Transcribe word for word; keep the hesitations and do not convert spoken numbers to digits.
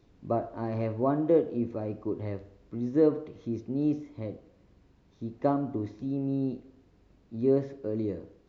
but I have wondered if I could have preserved his knees had he come to see me years earlier